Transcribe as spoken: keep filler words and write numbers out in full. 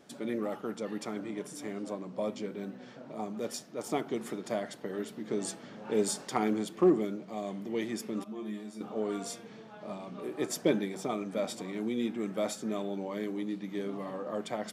spinning records every time he gets his hands on a budget, and um, that's that's not good for the taxpayers because, as time has proven, um, the way he spends money isn't always um, it's spending, it's not investing, and we need to invest in Illinois, and we need to give our, our taxpayers